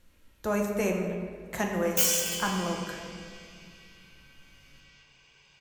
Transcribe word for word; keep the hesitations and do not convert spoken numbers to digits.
Doedd dim cynnwys amlwg.